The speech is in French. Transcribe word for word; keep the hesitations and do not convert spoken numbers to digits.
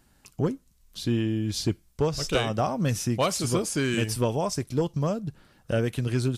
Oui, c'est, c'est pas okay. standard, mais c'est... Ouais, c'est ça, vas, c'est... Mais tu vas voir, c'est que l'autre mode, avec une résolution